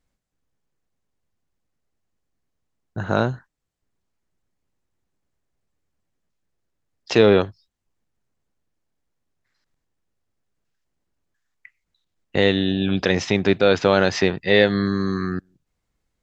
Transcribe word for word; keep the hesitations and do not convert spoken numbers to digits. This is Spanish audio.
Ajá. Sí, obvio. El Ultra Instinto y todo esto, bueno, sí. Em,